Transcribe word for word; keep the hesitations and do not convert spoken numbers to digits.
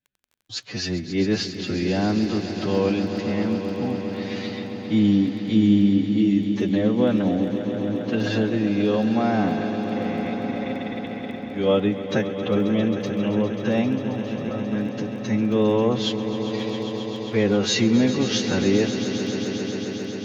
Es que seguir estudiando todo el tiempo y, y- y tener, bueno, un tercer idioma. eh, yo ahorita actualmente no lo tengo, solamente tengo dos, pero sí me gustaría